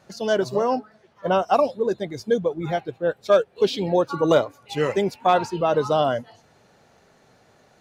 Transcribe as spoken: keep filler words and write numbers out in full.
on that as well. And I, I don't really think it's new, but we have to start pushing more to the left. Sure. Things privacy by design.